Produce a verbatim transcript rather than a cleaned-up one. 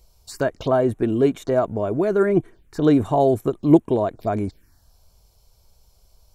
So that clay's been leached out by weathering to leave holes that look like fuggies.